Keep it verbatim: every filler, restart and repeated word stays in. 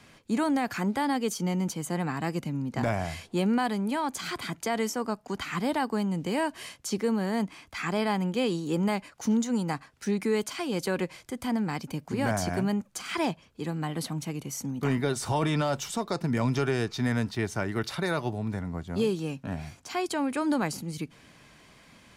이런 날 간단하게 지내는 제사를 말하게 됩니다. 네. 옛말은요 차 다자를 써갖고 달해라고 했는데요. 지금은 달해라는 게 이 옛날 궁중이나 불교의 차 예절을 뜻하는 말이 됐고요. 네. 지금은 차례 이런 말로 정착이 됐습니다. 그러니까 설이나 추석 같은 명절에 지내는 제사 이걸 차례라고 보면 되는 거죠. 예예. 예. 네. 차이점을 좀 더 말씀드릴게요.